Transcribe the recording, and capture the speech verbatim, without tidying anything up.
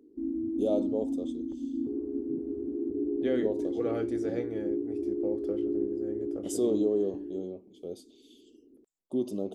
Ja, die Bauchtasche. Jojo, Bauchtasche. Oder halt diese Hänge, nicht die Bauchtasche, sondern diese Hängetasche. Achso, Jojo, Jojo, ich weiß. Gut, und dann